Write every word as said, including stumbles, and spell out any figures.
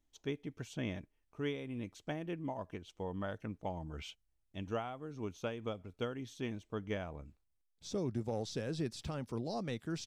fifty percent, creating expanded markets for American farmers, and drivers would save up to thirty cents per gallon. So Duvall says it's time for lawmakers